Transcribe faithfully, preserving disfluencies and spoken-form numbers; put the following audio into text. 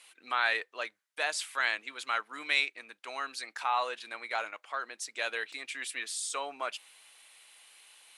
my like best friend. He was my roommate in the dorms in college, and then we got an apartment together. He introduced me to so much